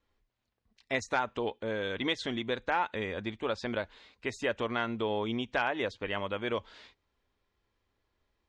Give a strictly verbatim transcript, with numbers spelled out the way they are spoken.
è stato eh, rimesso in libertà, eh, addirittura sembra che stia tornando in Italia, speriamo davvero